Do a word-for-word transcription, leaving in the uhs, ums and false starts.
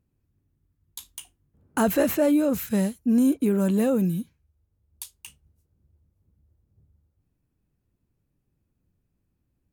Afẹ́fẹ́ yóò fẹ́ ní ìrọ̀lẹ́ òní.